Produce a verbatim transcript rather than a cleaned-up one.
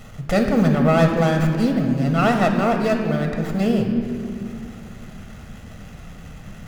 A gentleman arrived last evening, and I have not yet learned his name.